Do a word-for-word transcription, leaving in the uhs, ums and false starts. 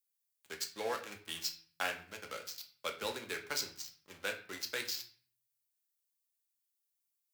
to explore in peace and metaverse by building their presence in Web three space.